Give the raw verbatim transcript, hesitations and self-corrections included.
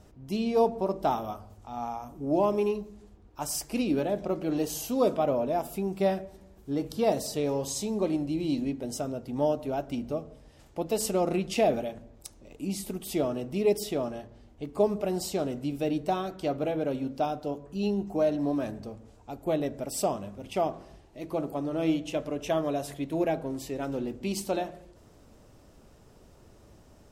Dio portava a uomini a scrivere proprio le sue parole affinché le chiese o singoli individui, pensando a Timoteo e a Tito, potessero ricevere istruzione, direzione e comprensione di verità che avrebbero aiutato in quel momento a quelle persone. Perciò ecco, quando noi ci approcciamo alla scrittura considerando le epistole,